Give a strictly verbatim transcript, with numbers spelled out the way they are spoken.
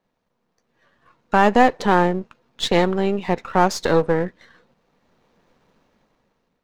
By that time, Chamling had crossed over